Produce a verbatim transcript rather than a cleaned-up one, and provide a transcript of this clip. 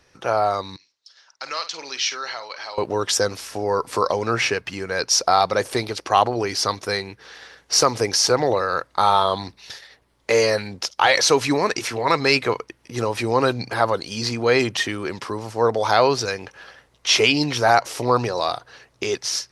Um, I'm not totally sure how, how it works then for, for ownership units, uh, but I think it's probably something something similar. Um, and I so if you want if you want to make a you know if you want to have an easy way to improve affordable housing, change that formula. It's